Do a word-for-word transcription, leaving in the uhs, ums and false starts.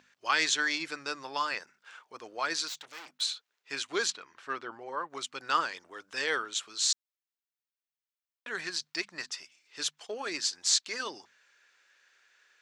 wiser even than the lion, or the wisest of apes. His wisdom, furthermore, was benign where theirs was. Consider his dignity, his poise and skill.